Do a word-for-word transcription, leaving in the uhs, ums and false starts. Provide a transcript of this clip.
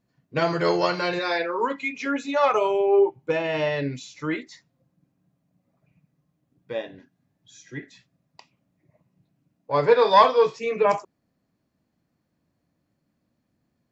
Number to one ninety-nine, rookie jersey auto, Ben Street. Ben Street. Well, I've hit a lot of those teams off